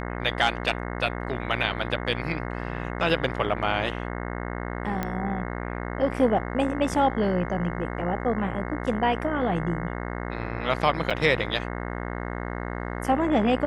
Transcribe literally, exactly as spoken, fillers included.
ในการจัดจัดกลุ่มมันอ่ะมันจะเป็น น่าจะเป็นผลไม้อ่าก็คือแบบไม่ไม่ชอบเลยตอนเด็กๆแต่ว่าโตมาเออก็กินได้ก็อร่อยดีอืมแล้วซอสมะเขือเทศอย่างเงี้ยซอสมะเขือเทศ